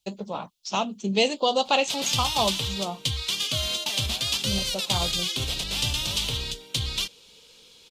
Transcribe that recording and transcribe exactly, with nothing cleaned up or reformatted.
lá, sabe? De vez em quando aparecem uns famosos lá nessa casa.